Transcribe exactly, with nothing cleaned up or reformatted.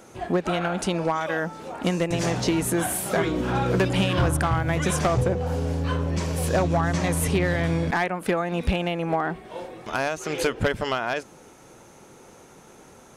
with the anointing water in the name of Jesus. Um, the pain was gone. I just felt a, a warmness here, and I don't feel any pain anymore. I asked him to pray for my eyes.